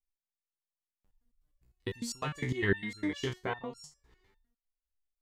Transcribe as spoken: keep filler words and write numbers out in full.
If you select a gear using the shift valves,